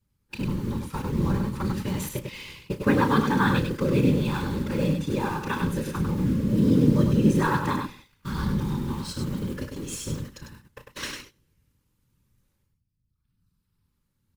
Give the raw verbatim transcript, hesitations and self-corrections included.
che non, non fa rumore, non fanno feste, e quella volta l'anno che poi vedi i parenti a pranzo e fanno un minimo di risata, ah no, no, sono educatissime.